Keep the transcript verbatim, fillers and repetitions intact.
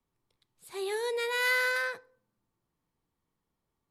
さようなら。